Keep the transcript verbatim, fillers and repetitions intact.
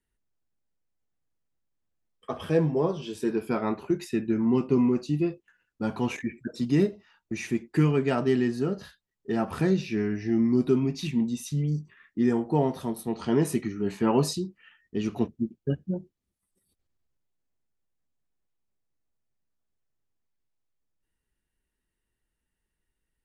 Après, moi, j'essaie de faire un truc, c'est de m'auto-motiver. Ben, quand je suis fatigué, je fais que regarder les autres et après, je, je m'auto-motive. Je me dis, si lui, il est encore en train de s'entraîner, c'est que je vais le faire aussi. Et je continue de faire ça.